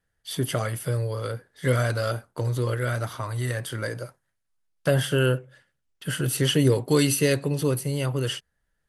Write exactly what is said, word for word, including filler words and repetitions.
去找一份我热爱的工作、热爱的行业之类的。但是，就是其实有过一些工作经验或者是